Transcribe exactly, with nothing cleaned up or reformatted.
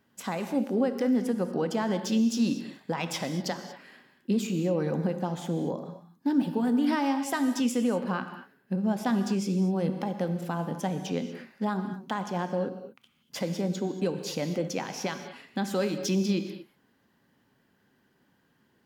财富不会跟着这个国家的经济来成长。也许也有人会告诉我，那美国很厉害啊，上一季是 百分之六， 不知道上一季是因为拜登发的债券让大家都呈现出有钱的假象，那所以经济